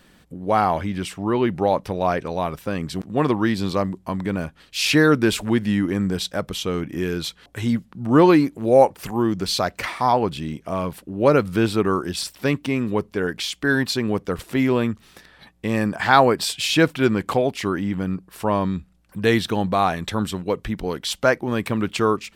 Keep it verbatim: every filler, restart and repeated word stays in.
wow, he just really brought to light a lot of things. And one of the reasons I'm I'm going to share this with you in this episode is he really walked through the psychology of what a visitor is thinking, what they're experiencing, what they're feeling, and how it's shifted in the culture even from days gone by in terms of what people expect when they come to church,